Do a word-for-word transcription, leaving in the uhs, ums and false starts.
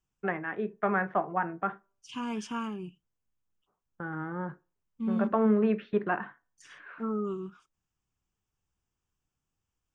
ไหนนะอีกประมาณสองวันปะใช่ใช่อ่าอืมันก็ต้องมรีบคิดละเออ